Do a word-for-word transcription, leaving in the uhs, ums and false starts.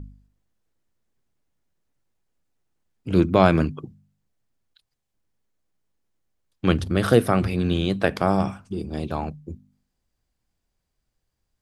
รูทบอยมันเหมือนจะไม่เคยฟังเพลงนี้แต่ก็หรือไงลอง